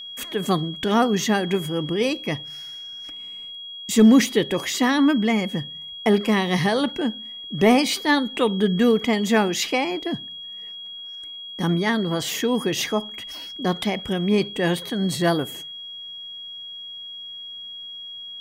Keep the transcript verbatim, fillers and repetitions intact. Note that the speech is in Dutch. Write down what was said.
van trouw zouden verbreken. Ze moesten toch samen blijven, elkaar helpen, bijstaan tot de dood hen zou scheiden. Damiaan was zo geschokt dat hij premier Thurston zelf